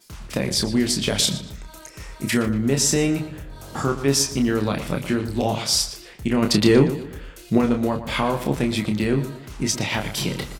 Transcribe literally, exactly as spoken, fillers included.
Okay, it's a weird suggestion. If you're missing purpose in your life, like you're lost, you don't know what to do, one of the more powerful things you can do is to have a kid.